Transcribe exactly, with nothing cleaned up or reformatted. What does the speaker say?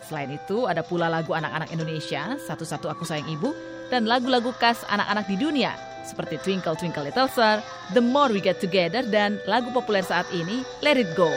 Selain itu, ada pula lagu anak-anak Indonesia, Satu-Satu Aku Sayang Ibu, dan lagu-lagu khas anak-anak di dunia, seperti Twinkle Twinkle Little Star, The More We Get Together, dan lagu populer saat ini, Let It Go.